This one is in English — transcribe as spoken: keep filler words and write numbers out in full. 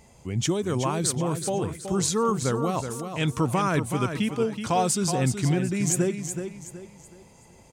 enjoy their enjoy lives their more lives fully, more fully preserve, preserve their wealth, their wealth and, provide and provide for the people, for the people causes, causes, and communities, and communities they, they